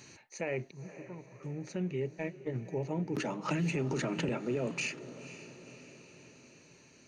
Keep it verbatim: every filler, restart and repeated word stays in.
在德国政府中分别担任国防部长和安全部长这两个要职。